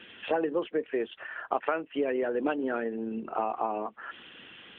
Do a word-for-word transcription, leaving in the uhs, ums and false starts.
sale dos veces a Francia y a Alemania en, a, a,